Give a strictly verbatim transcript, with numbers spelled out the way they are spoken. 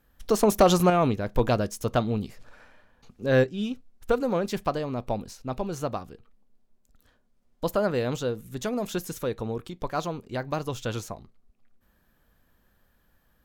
to są starzy znajomi, tak, pogadać, co tam u nich. I w pewnym momencie wpadają na pomysł, na pomysł zabawy. Postanawiają, że wyciągną wszyscy swoje komórki, pokażą, jak bardzo szczerzy są.